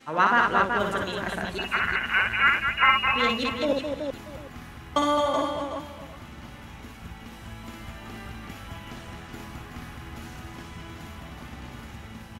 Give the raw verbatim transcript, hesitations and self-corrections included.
เพราะว่าแบบเราควรจะมีภาษาอังกฤษเรียนญี่ปุ่นโอ้